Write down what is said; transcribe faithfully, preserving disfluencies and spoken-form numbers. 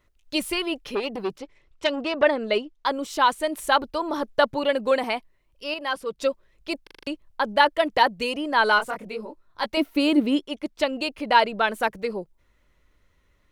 ਕਿਸੇ ਵੀ ਖੇਡ ਵਿੱਚ ਚੰਗੇ ਬਣਨ ਲਈ ਅਨੁਸ਼ਾਸਨ ਸਭ ਤੋਂ ਮਹੱਤਵਪੂਰਨ ਗੁਣ ਹੈ। ਇਹ ਨਾ ਸੋਚੋ ਕੀ ਤੁਸੀਂ ਅੱਧਾ ਘੰਟਾ ਦੇਰੀ ਨਾਲ ਆ ਸਕਦੇ ਹੋ ਅਤੇ ਫਿਰ ਵੀ ਇੱਕ ਚੰਗੇ ਖਿਡਾਰੀ ਬਣ ਸਕਦੇ ਹੋ।